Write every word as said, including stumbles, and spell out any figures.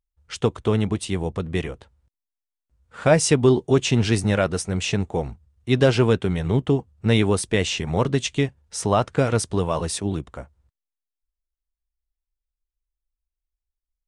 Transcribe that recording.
что кто-нибудь его подберет. Хася был очень жизнерадостным щенком, и даже в эту минуту на его спящей мордочке сладко расплывалась улыбка.